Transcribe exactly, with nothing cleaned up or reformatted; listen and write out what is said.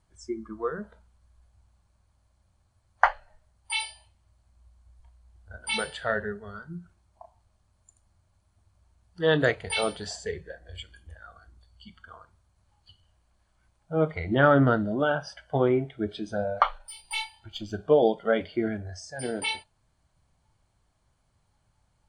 It seemed to work. A much harder one. And I can, I'll just save that measurement now and keep going. Okay, now I'm on the last point, which is a which is a bolt right here in the center of the